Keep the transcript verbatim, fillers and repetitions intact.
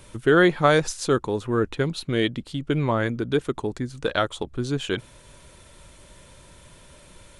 The very highest circles were attempts made to keep in mind the difficulties of the actual position.